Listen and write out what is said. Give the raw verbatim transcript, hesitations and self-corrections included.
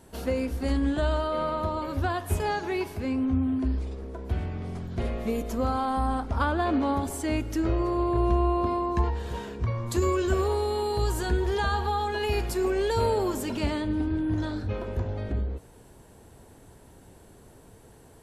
Faith in love, that's everything. Victoire à la mort, c'est tout. To lose and love only to lose again.